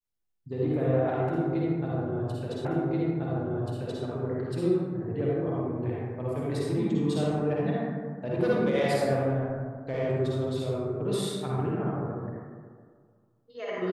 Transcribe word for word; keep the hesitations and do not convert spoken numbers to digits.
Jadi kayak itu mungkin karena cita-cita mungkin karena cita-citaku dari kecil, nah jadi aku ambil teknik. Kalau Febri sendiri jurusan kuliahnya tadi kan I P S katanya, kayak jurusan sosial. Terus ambilnya apa katanya? Iya, dulu